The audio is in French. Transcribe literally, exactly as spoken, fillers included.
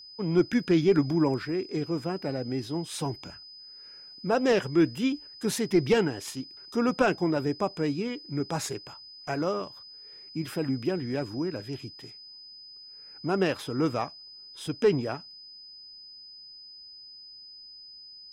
ne put payer le boulanger et revint à la maison sans pain. Ma mère me dit que c'était bien ainsi, que le pain qu'on n'avait pas payé ne passait pas. Alors, il fallut bien lui avouer la vérité. Ma mère se leva, se peigna,